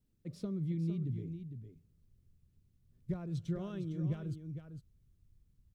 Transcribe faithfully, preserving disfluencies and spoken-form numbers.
like some of you need to be. God is drawing you, and God is